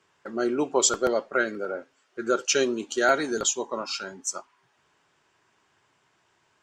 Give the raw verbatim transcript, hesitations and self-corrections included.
Ma il lupo sapeva apprendere e dar cenni chiari della sua conoscenza.